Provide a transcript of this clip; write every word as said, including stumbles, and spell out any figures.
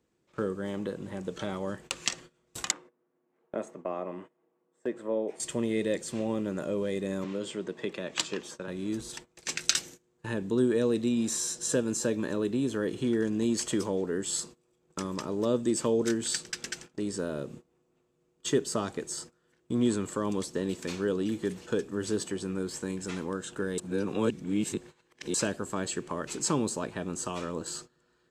programmed it and had the power. That's the bottom. six volts, twenty-eight X one, and the oh eight M. Those were the pickaxe chips that I used. I had blue L E Ds, seven segment L E Ds right here in these two holders. Um, I love these holders, these uh, chip sockets. You can use them for almost anything, really. You could put resistors in those things and it works great. Then what you sacrifice your parts. It's almost like having solderless.